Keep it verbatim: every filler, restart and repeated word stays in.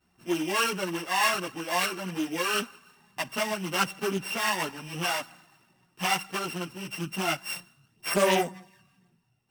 If we were, then we are, and if we are, then we were. I'm telling you, that's pretty solid when you have past, present, and future tense. So